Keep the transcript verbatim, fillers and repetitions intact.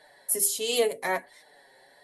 assistir.